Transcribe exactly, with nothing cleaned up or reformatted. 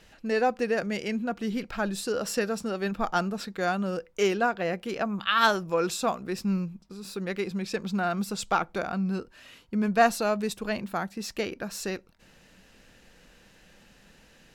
Netop det der med enten at blive helt paralyseret og sætte os ned og vente på, at andre skal gøre noget, eller reagere meget voldsomt, hvis en, som jeg gav som eksempel, sådan nærmest så spark døren ned. Jamen hvad så, hvis du rent faktisk gav dig selv